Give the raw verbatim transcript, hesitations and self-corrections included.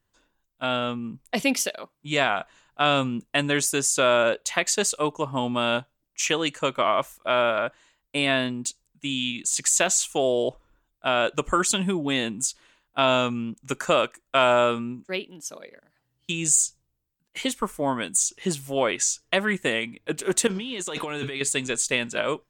Um, I think so. Yeah. Um, and there's this uh, Texas, Oklahoma chili cook-off, uh, and the successful, uh, the person who wins, um, the cook, um, Drayton Sawyer. He's his performance, his voice, everything to me is like one of the biggest things that stands out.